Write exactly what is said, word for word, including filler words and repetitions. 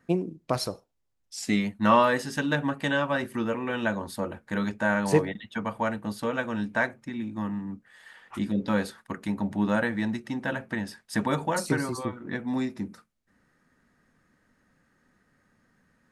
Fin, pasó. Sí, no, ese Zelda es más que nada para disfrutarlo en la consola. Creo que está como Sí, bien hecho para jugar en consola, con el táctil y con, y con todo eso, porque en computador es bien distinta la experiencia. Se puede jugar, sí, pero sí, sí. es muy distinto.